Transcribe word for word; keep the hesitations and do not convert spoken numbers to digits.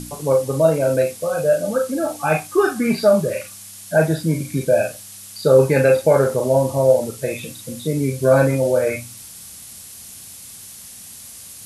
talk about the money I make by that. And I'm like, you know, I could be someday. I just need to keep at it. So again, that's part of the long haul and the patience. Continue grinding away.